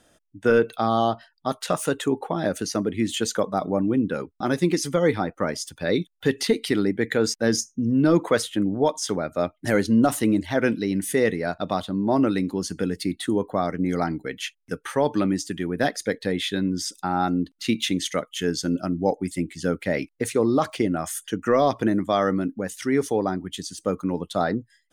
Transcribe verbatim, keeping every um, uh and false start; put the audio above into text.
that are are tougher to acquire for somebody who's just got that one window. And I think it's a very high price to pay, particularly because there's no question whatsoever, there is nothing inherently inferior about a monolingual's ability to acquire a new language. The problem is to do with expectations and teaching structures and, and what we think is okay. If you're lucky enough to grow up in an environment where three or four languages are spoken all the time,